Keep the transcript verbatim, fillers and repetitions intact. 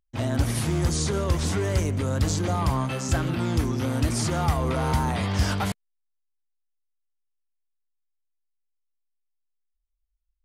And I feel so free, but as long as I'm moving, it's alright.